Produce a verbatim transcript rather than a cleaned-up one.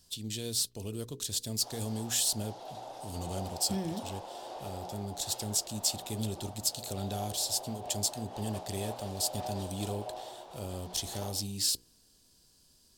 tím, že z pohledu jako křesťanského my už jsme v novém roce, mm. protože ten křesťanský církevní liturgický kalendář se s tím občanským úplně nekryje, tam vlastně ten nový rok přichází s